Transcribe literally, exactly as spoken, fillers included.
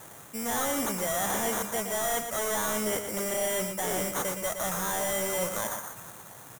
Knowing the has developed around the balance of the Ahara Yoga.